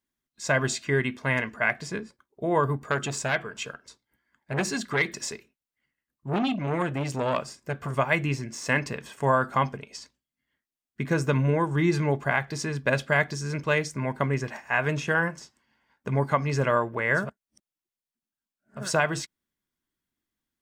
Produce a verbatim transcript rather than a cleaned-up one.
cybersecurity plan and practices, or who purchase cyber insurance. And this is great to see. We need more of these laws that provide these incentives for our companies. Because the more reasonable practices, best practices in place, the more companies that have insurance, the more companies that are aware of cybersecurity.